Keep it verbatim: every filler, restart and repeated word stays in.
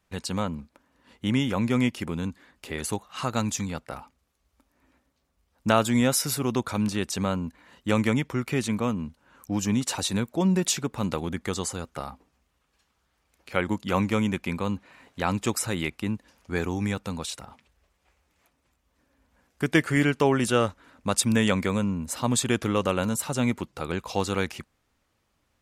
했지만 이미 영경의 기분은 계속 하강 중이었다. 나중에야 스스로도 감지했지만 영경이 불쾌해진 건 우준이 자신을 꼰대 취급한다고 느껴져서였다. 결국 영경이 느낀 건 양쪽 사이에 낀 외로움이었던 것이다. 그때 그 일을 떠올리자 마침내 영경은 사무실에 들러달라는 사장의 부탁을 거절할 기...